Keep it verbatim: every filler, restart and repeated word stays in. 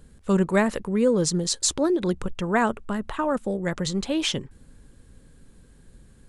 Photographic realism is splendidly put to rout by powerful representation.